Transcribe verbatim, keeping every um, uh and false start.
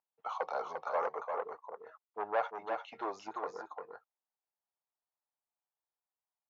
بخواد از این کار به کار بکنه. اون وقت دیگه کی دزدی کنه.